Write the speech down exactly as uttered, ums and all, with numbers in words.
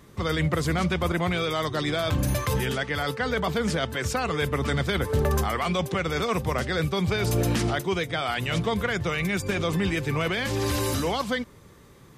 Del impresionante patrimonio de la localidad y en la que el alcalde pacense, a pesar de pertenecer al bando perdedor por aquel entonces, acude cada año. En concreto, en este dos mil diecinueve, lo hacen